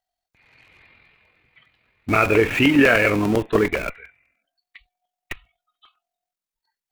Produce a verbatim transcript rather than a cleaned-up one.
Madre e figlia erano molto legate.